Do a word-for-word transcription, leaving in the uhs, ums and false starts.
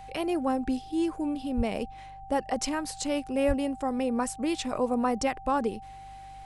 anyone be he whom he may, that attempts to take Leoline from me must reach her over my dead body.